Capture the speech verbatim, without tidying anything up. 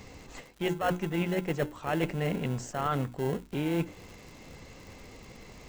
ये इस बात की दलील है कि जब खालिक ने इंसान को एक